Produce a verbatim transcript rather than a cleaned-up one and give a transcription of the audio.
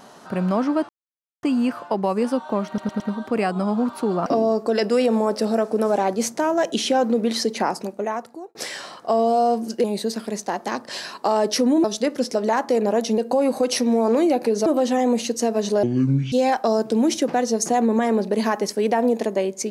примножувати їх обов'язок кожного порядного гуцула. Колядуємо цього року «Нова радість стала» і ще одну більш сучасну колядку Ісуса Христа. Так? Чому завжди прославляти народження, якою хочемо, ну, як і вважаємо, що це важливо. Є, тому що, перш за все, ми маємо зберігати свої давні традиції.